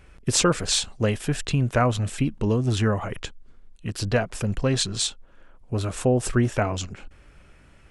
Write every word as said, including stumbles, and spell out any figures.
Its surface lay fifteen thousand feet below the zero height. Its depth in places was a full three thousand.